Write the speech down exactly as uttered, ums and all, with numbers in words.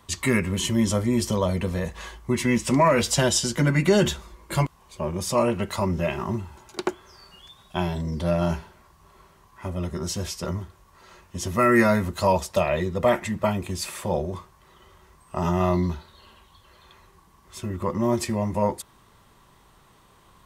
It's good, which means I've used a load of it, which means tomorrow's test is going to be good. Come so I decided to come down and uh, have a look at the system. It's a very overcast day. The battery bank is full. Um, so we've got ninety-one volts.